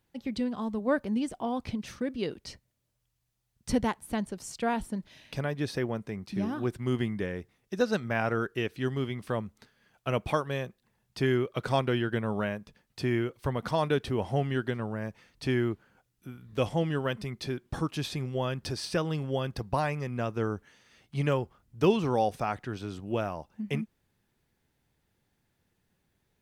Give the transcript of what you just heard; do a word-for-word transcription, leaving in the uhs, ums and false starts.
like you're doing all the work, and these all contribute to that sense of stress. And can I just say one thing too? Yeah. With moving day, it doesn't matter if you're moving from an apartment to a condo you're going to rent, to from a condo to a home you're going to rent, to the home you're renting, to purchasing one, to selling one, to buying another. You know, those are all factors as well. Mm-hmm. And